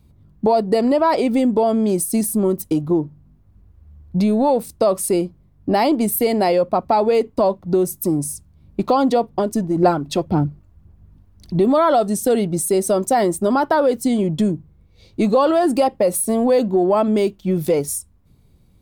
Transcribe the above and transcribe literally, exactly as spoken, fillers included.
but dem never even born me six months ago. The wolf talk say, na im be say na your papa wey talk those things. He can't jump onto the lamb, chop am. The moral of the story be say sometimes, no matter wetin you do, you go always get person wey go wan make you vex.